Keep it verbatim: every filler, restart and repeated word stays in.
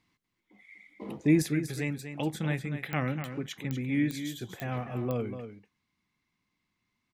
These represent alternating current which can be used to power a load.